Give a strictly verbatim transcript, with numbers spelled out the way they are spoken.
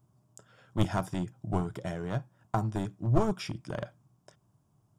We have the work area and the worksheet layer.